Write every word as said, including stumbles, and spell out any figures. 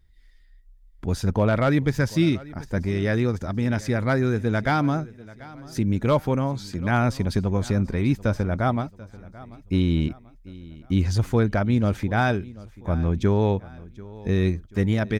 Pues con la radio empecé así, hasta que ya digo, también hacía radio desde la cama, sin micrófonos, sin nada, sino haciendo hacía entrevistas en la cama. Y, y eso fue el camino al final, cuando yo eh, tenía